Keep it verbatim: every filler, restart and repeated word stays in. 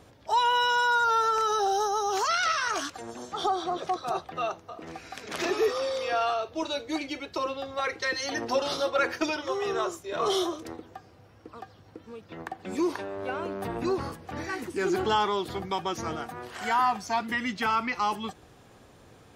Dedeciğim ya, burada gül gibi torunun varken elin torununa bırakılır mı miras ya? Yuh ya, yuh. Yazıklar olsun baba sana. Ya sen beni cami avlusu